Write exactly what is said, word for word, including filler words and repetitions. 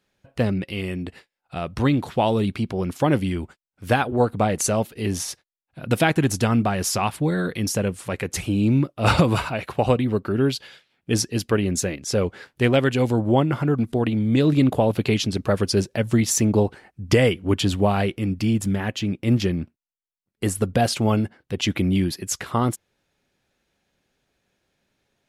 them and uh, bring quality people in front of you, that work by itself is uh, the fact that it's done by a software instead of like a team of high quality recruiters is is pretty insane. So they leverage over one hundred forty million qualifications and preferences every single day, which is why Indeed's matching engine is the best one that you can use. It's constantly